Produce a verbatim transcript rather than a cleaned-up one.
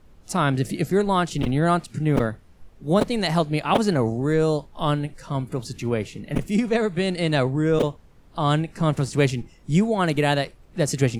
times, if if you're launching and you're an entrepreneur, one thing that helped me, I was in a real uncomfortable situation. And if you've ever been in a real uncomfortable situation, you want to get out of that, that situation